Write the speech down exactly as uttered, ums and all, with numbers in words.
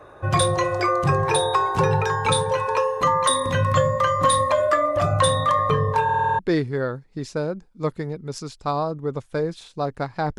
"Be here," he said, looking at Missus Todd with a face like a happy